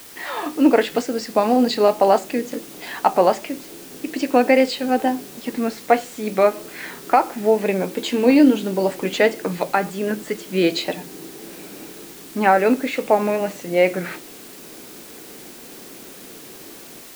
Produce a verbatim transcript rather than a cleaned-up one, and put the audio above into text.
Ну, короче, посуду всю помыла, начала ополаскивать, ополаскивать, и потекла горячая вода. Я думаю, спасибо. Как вовремя? Почему ее нужно было включать в одиннадцать вечера? У меня Аленка еще помылась, я ей говорю...